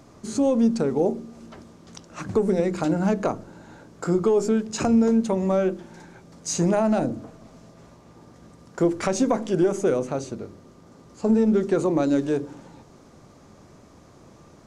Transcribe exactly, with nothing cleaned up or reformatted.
수업이 되고 학급 운영이 가능할까? 그것을 찾는 정말 지난한 그 가시밭길이었어요, 사실은. 선생님들께서 만약에